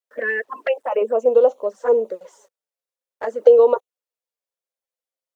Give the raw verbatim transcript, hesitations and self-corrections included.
compensar eso haciendo las cosas antes. Así tengo más.